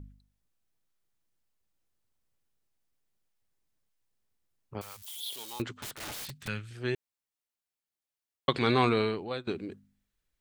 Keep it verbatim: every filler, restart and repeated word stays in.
Euh, plus maintenant, du coup, parce que si t'avais. Je crois que maintenant, le. Ouais, de- mais